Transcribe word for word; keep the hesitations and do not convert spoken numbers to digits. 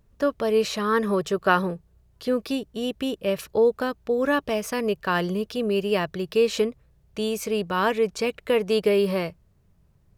तो परेशान हो चुका हूँ क्योंकि ई पी एफ ओ का पूरा पैसा निकालने की मेरी एप्लिकेशन तीसरी बार रिजेक्ट कर दी गई है।